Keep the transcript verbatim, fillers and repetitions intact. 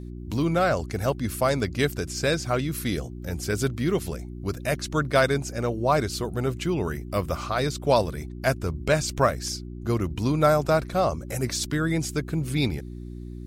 Blue Nile can help you find the gift that says how you feel and says it beautifully, with expert guidance and a wide assortment of jewelry of the highest quality at the best price. Go to Blue Nile dot com and experience the convenience.